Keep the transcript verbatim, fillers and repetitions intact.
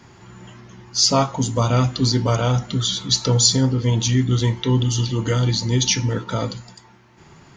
Sacos baratos e baratos estão sendo vendidos em todos os lugares neste mercado.